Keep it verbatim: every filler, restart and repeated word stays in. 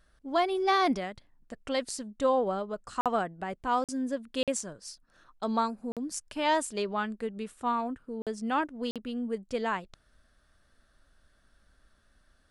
When he landed, the cliffs of Dover were covered by thousands of gazers, among whom scarcely one could be found who was not weeping with delight.